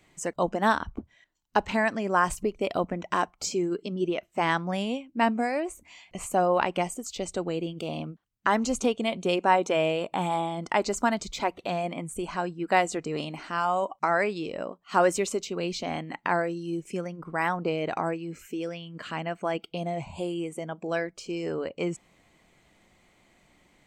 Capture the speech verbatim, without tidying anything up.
to open up. Apparently last week they opened up to immediate family members. So I guess it's just a waiting game. I'm just taking it day by day, and I just wanted to check in and see how you guys are doing. How are you? How is your situation? Are you feeling grounded? Are you feeling kind of like in a haze, in a blur too? Is